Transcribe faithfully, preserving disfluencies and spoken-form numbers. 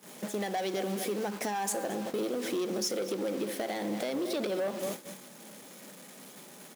da vedere un film a casa, tranquillo, film, serie tv indifferente, e mi chiedevo